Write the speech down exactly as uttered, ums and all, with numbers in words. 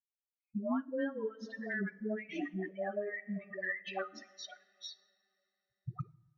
One will was to curb inflation and the other encourage housing startups.